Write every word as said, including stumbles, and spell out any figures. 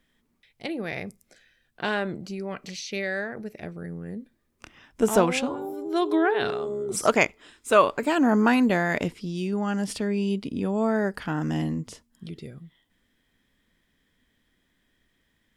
Anyway, um, do you want to share with everyone the social the grams? Okay, so again, reminder: if you want us to read your comment, you do.